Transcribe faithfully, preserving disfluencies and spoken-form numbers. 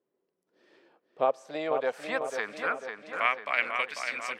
Papst Leo der vierzehnte. war beim Gottesdienst im